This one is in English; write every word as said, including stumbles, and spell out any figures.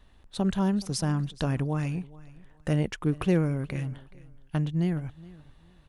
Sometimes the sound died away, then it grew clearer again, and nearer.